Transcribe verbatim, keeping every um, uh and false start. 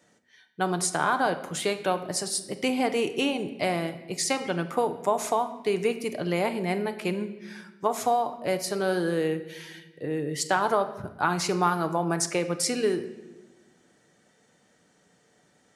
Når man starter et projekt op, altså det her det er en af eksemplerne på, hvorfor det er vigtigt at lære hinanden at kende. Hvorfor at sådan noget øh, startup arrangementer, hvor man skaber tillid,